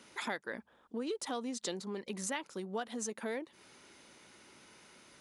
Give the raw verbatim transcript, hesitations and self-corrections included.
Parker, will you tell these gentlemen exactly what has occurred?